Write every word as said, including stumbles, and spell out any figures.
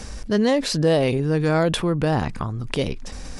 The next day, the guards were back on the gate.